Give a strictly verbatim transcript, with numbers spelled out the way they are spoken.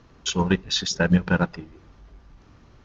Processori e sistemi operativi.